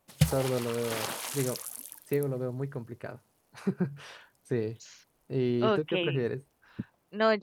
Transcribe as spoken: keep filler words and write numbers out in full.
Sordo lo veo, digo, ciego lo veo muy complicado. Sí. ¿Y tú qué Okey. prefieres? No